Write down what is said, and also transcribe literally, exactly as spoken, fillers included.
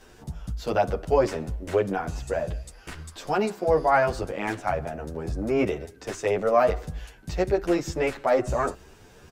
so that the poison would not spread. twenty-four vials of anti-venom was needed to save her life. Typically, snake bites aren't